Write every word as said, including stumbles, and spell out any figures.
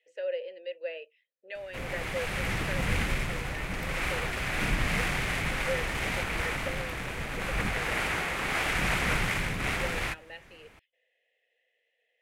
Minnesota in the Midway, knowing that the how messy